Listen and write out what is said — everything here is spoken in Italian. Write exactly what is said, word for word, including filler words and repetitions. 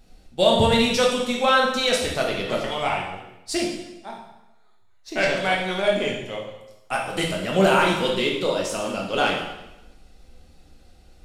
Buon pomeriggio a tutti quanti. Aspettate che facciamo live. Sì. Ah. Sì, eh, certo. Ma non me l'ha detto. Ah, ho detto andiamo live, ho detto e stavo andando live.